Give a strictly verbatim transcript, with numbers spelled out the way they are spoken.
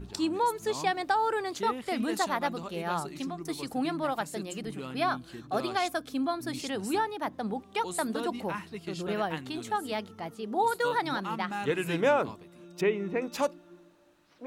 김범수 씨 하면 떠오르는 추억들 문자 받아볼게요. 김범수 씨 공연 보러 갔던 얘기도 좋고요. 어딘가에서 김범수 씨를 우연히 봤던 목격담도 좋고 또 노래와 얽힌 추억 이야기까지 모두 환영합니다. 예를 들면 제 인생 첫